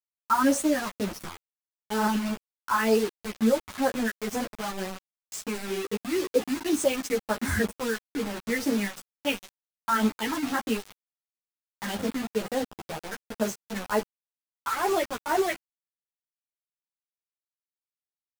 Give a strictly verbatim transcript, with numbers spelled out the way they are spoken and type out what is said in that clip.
Honestly, I don't think so. Um, I, if your partner isn't willing to, if, you, if you've been saying to your partner for, you know, years and years, hey, um, I'm unhappy with you, and I think we get better together, because, you know, I, I'm like, I'm like,